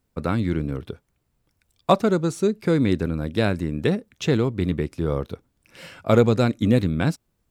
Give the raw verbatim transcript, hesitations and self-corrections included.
yürünürdü. At arabası köy meydanına geldiğinde Çelo beni bekliyordu. Arabadan iner inmez